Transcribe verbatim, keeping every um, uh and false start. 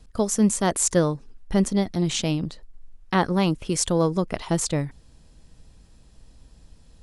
Coulson sat still, penitent and ashamed. At length he stole a look at Hester.